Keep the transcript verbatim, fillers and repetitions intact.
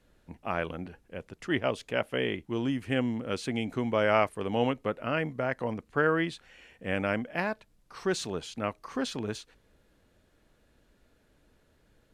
Island at the Treehouse Cafe. We'll leave him uh, singing Kumbaya for the moment, but I'm back on the prairies, and I'm at Chrysalis. Now, Chrysalis